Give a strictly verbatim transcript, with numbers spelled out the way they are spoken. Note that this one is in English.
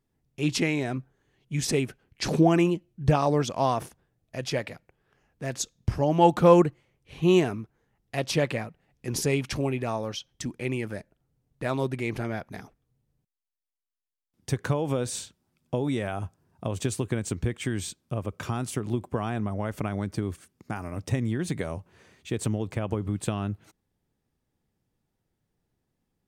H A M, you save twenty dollars off at checkout. That's promo code HAM at checkout and save twenty dollars to any event. Download the Game Time app now. Tecovas, oh yeah. I was just looking at some pictures of a concert Luke Bryan, my wife and I went to, I don't know, ten years ago. She had some old cowboy boots on.